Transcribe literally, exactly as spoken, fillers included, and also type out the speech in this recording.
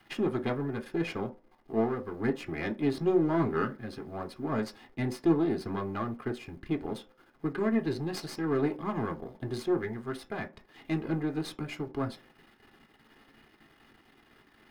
of a government official or of a rich man is no longer, as it once was, and still is among non-Christian peoples, regarded as necessarily honorable and deserving of respect, and under the special blessing.